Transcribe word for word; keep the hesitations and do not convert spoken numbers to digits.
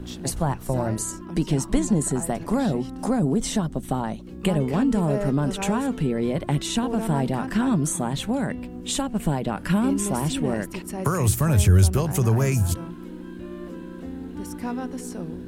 platforms. Because businesses that grow, grow with Shopify. Get a one dollar per month trial period at shopify.com slash work. Shopify.com slash work. Burrow's furniture is built for the way... Discover the soul